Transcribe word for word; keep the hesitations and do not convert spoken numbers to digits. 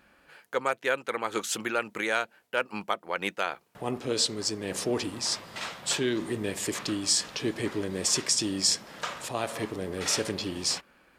Kematian termasuk sembilan pria dan empat wanita. One person was in their forties, two in their fifties, two people in their sixties, five people in their seventies.